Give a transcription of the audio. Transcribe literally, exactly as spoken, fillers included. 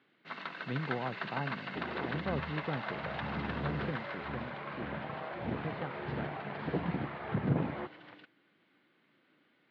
民国二十八年，杨肇基撰写的《康宪子孙》记载，有这样一段。